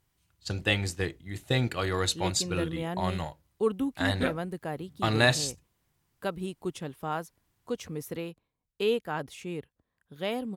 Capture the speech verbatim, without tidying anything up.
some things that you think are your responsibility or not. Urdu की प्रबंधकारी की unless है। कभी कुछ अल्फाज, कुछ मिसरे, एक आध शेर गैर